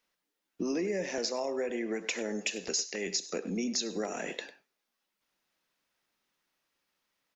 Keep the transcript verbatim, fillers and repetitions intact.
Leah has already returned to the States but needs a ride.